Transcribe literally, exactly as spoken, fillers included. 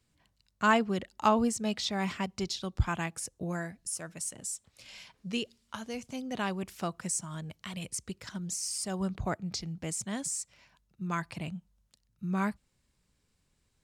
I would always make sure I had digital products or services. The other thing that I would focus on, and it's become so important in business, marketing. Mark